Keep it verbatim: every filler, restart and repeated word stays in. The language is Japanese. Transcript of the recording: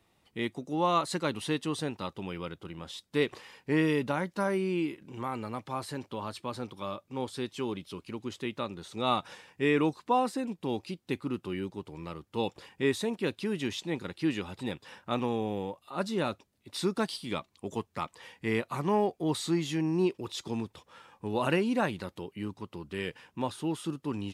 えー、ここは世界の成長センターとも言われておりまして、えー、大体、まあ、ななパーセント、はちパーセント かの成長率を記録していたんですが、えー、ろくパーセント を切ってくるということになると、えー、せんきゅうひゃくきゅうじゅうななねんからきゅうじゅうはちねん、あのー、アジア通貨危機が起こった、えー、あの水準に落ち込むと、あれ以来だということで、まあ、そうするとに